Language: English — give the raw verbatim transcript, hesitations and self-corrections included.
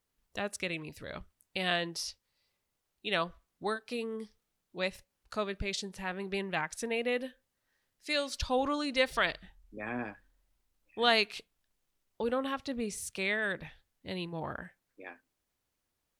that's getting me through. And, you know, working with COVID patients having been vaccinated feels totally different. Yeah. Like, we don't have to be scared anymore. Yeah.